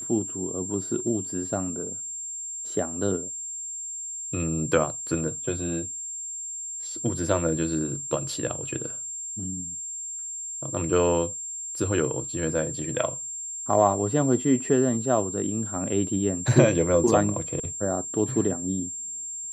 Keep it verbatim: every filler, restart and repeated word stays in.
富足，而不是物质上的享乐。嗯，对啊，真的就是物质上的就是短期啊，我觉得。嗯，好，那我们就之后有机会再继续聊。好啊，我先回去确认一下我的银行 A T M 有没有中？OK。对啊，多出两亿。